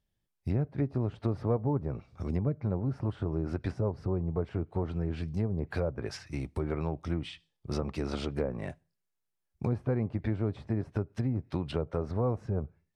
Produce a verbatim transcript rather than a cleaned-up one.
Я ответил, что свободен, внимательно выслушал и записал в свой небольшой кожаный ежедневник адрес и повернул ключ в замке зажигания. Мой старенький Peugeot четыреста три тут же отозвался,